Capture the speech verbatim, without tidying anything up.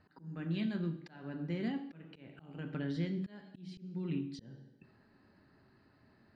Convenient adoptar bandera perquè el representa i simbolitza.